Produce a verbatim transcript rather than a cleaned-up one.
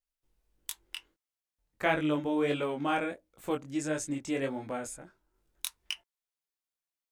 Kar lombo welo mar Fort Jesus nitiere Mombasa.